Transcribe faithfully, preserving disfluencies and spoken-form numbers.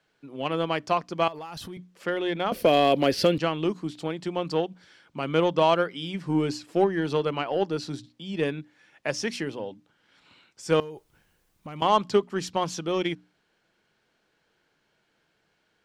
One of them I talked about last week fairly enough. Uh, my son, John Luke, who's twenty-two months old. My middle daughter, Eve, who is four years old. And my oldest, who's Eden, at six years old. So my mom took responsibility